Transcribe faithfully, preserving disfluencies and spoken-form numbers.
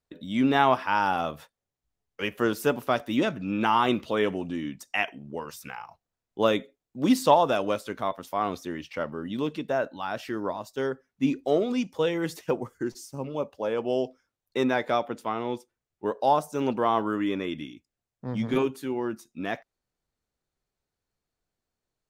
you now have, I mean, for the simple fact that you have nine playable dudes at worst now. Like, we saw that Western Conference Finals series, Trevor. You look at that last year roster, the only players that were somewhat playable in that conference finals were Austin, LeBron, Rudy, and A D. Mm-hmm. You go towards next